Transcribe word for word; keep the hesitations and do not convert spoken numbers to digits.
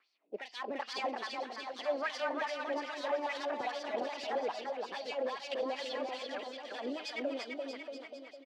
ఇక్కడ కార్పెంటర్